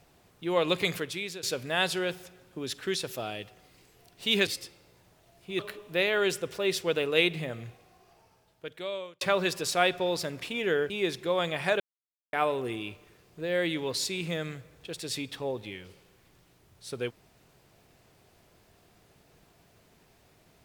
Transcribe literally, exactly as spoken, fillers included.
You are looking for Jesus of Nazareth, who was crucified. He has, he, there is the place where they laid him. But go tell his disciples and Peter, he is going ahead of Galilee. There you will see him just as he told you. So they